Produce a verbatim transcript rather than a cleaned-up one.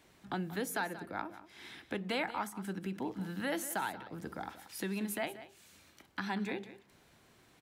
on this side of the graph, but they're asking for the people this side of the graph. So we're going to say one hundred